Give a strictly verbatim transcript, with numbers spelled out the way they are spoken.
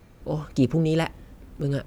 โอ้กี่พรุ่งนี้แหละมึงอะ